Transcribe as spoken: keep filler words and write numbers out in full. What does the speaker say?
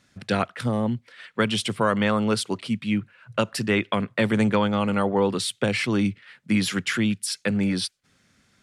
dot com. Register for our mailing list. We'll keep you up to date on everything going on in our world, especially these retreats and these